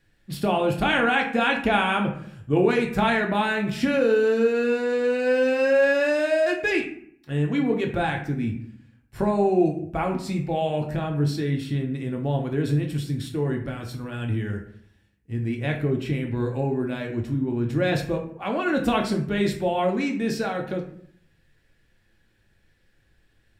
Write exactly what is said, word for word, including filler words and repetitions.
Installers Tire Rack dot com, the way tire buying should be. And we will get back to the pro bouncy ball conversation in a moment. There's an interesting story bouncing around here in the echo chamber overnight, which we will address. But I wanted to talk some baseball. Our lead this hour, because